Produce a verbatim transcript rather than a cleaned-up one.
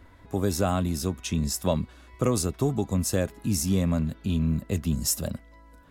povezali z občinstvom. Prav zato bo koncert izjemen in edinstven.